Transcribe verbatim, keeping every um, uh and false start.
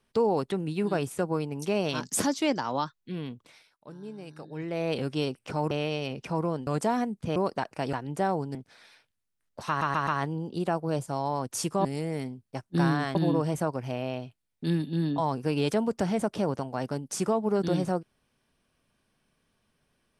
또 좀 이유가 음. 있어 보이는 게, 아, 사주에 나와? 음, 언니는 그러니까 아, 원래 여기 결에 결혼 여자한테 나, 그러니까 남자 오는 관이라고 해서 직업은 음, 약간 직업으로 음, 해석을 해. 음, 음, 어, 이거 예전부터 해석해 오던 거야. 이건 직업으로도 음, 해석